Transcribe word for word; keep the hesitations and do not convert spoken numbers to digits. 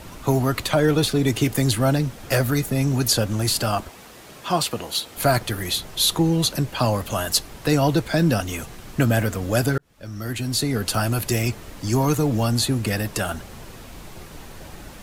who work tirelessly to keep things running, everything would suddenly stop. Hospitals, factories, schools, and power plants, they all depend on you. No matter the weather, emergency, or time of day, you're the ones who get it done.